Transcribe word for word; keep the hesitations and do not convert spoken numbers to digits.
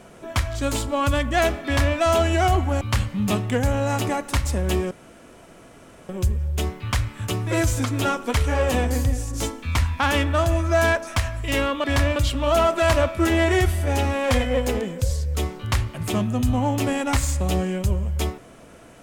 Just wanna get below your way, but girl, I got to tell you, this is not the case. I know that you're much more than a pretty face, and from the moment I saw you,